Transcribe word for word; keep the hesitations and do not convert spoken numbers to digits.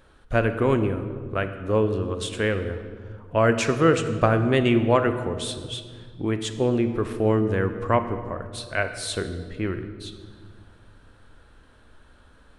Patagonia, like those of Australia, are traversed by many watercourses, which only perform their proper parts at certain periods.